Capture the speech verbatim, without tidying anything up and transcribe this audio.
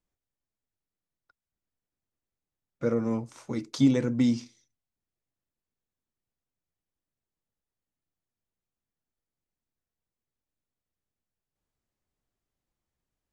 pero no, fue Killer Bee.